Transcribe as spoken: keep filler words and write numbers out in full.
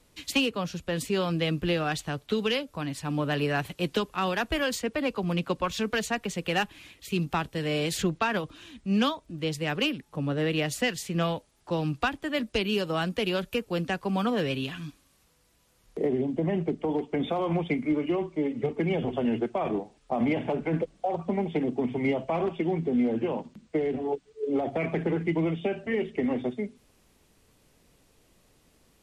Sigue con suspensión de empleo hasta octubre, con esa modalidad E T O P ahora, pero el SEPE le comunicó por sorpresa que se queda sin parte de su paro. No desde abril, como debería ser, sino con parte del periodo anterior que cuenta como no deberían. Evidentemente, todos pensábamos, incluido yo, que yo tenía dos años de paro. A mí hasta el treinta de marzo no se me consumía paro según tenía yo. Pero la carta que recibo del SEPE es que no es así.